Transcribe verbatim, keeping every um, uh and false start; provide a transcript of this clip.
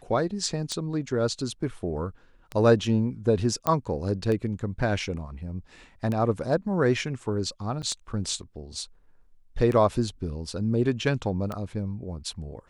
quite as handsomely dressed as before, alleging that his uncle had taken compassion on him, and out of admiration for his honest principles, paid off his bills and made a gentleman of him once more.